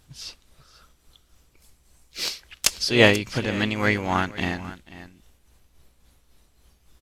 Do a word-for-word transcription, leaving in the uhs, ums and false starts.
So yeah, you can put them anywhere you want, and